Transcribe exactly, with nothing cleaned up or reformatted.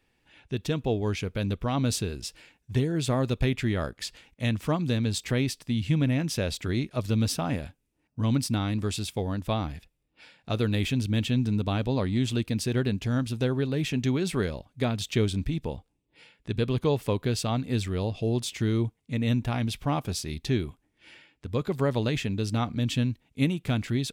The temple worship and the promises, theirs are the patriarchs, and from them is traced the human ancestry of the Messiah. Romans nine, verses four and five. Other nations mentioned in the Bible are usually considered in terms of their relation to Israel, God's chosen people. The biblical focus on Israel holds true in end times prophecy, too. The book of Revelation does not mention any countries